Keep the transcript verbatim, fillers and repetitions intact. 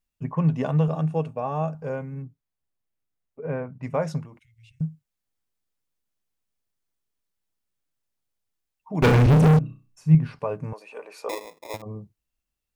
Sekunde, die andere Antwort war ähm, äh, die weißen Blutkörperchen. Puh, da bin ich jetzt zwiegespalten, muss ich ehrlich sagen. Ähm,